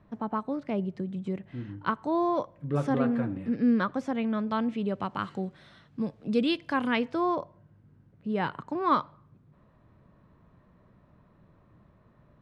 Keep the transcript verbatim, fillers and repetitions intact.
Papa aku kayak gitu jujur. Hmm. Aku sering ya? mm, aku sering nonton video papa aku. Jadi karena itu ya aku mau